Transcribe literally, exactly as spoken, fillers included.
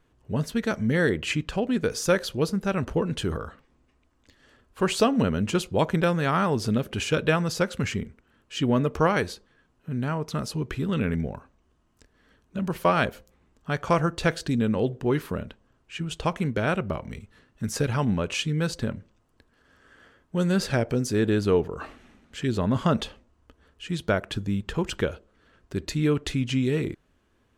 Once we got married, she told me that sex wasn't that important to her. For some women, just walking down the aisle is enough to shut down the sex machine. She won the prize, and now it's not so appealing anymore. Number five, I caught her texting an old boyfriend. She was talking bad about me and said how much she missed him. When this happens, it is over. She is on the hunt. She's back to the Totga, the T O T G A.